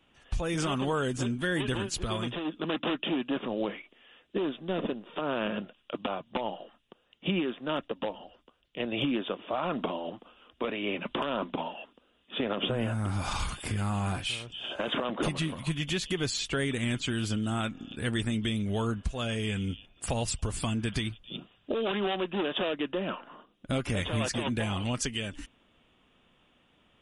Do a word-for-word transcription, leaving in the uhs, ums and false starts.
plays on words and very different spelling. Let me, you, let me put it to you a different way. There's nothing fine about Baum. He is not the Baum, and he is a fine Baum, but he ain't a prime Baum. See what I'm saying? Oh, gosh. That's where I'm coming could you, from. Could you just give us straight answers and not everything being wordplay and false profundity? Well, what do you want me to do? That's how I get down. Okay, he's getting down once again.